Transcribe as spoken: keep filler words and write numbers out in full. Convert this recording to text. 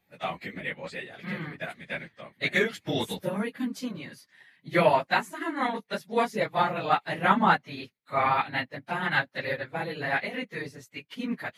Tämä on kymmeniä vuosien jälkeen, mm. mitä, mitä nyt on. Eikö yksi puutu? Story continues. Joo, tässähän on ollut tässä vuosien varrella dramatiikkaa näiden päänäyttelijöiden välillä ja erityisesti Kim